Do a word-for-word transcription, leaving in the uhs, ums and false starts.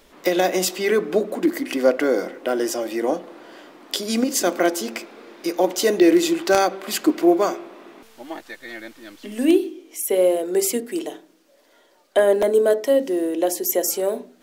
Elle a inspiré beaucoup de cultivateurs dans les environs qui imitent sa pratique et obtiennent des résultats plus que probants. Lui, c'est M. Kwila, un animateur de l'association